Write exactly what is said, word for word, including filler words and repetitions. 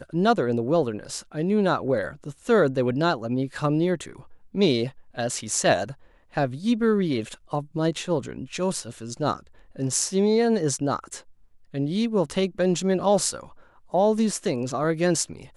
another in the wilderness, I knew not where, the third they would not let me come near to. Me, as he said, have ye bereaved of my children? Joseph is not, and Simeon is not, and ye will take Benjamin also. All these things are against me,